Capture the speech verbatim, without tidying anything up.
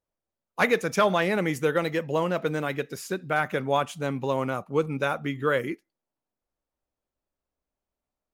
I get to tell my enemies they're going to get blown up, and then I get to sit back and watch them blown up. Wouldn't that be great?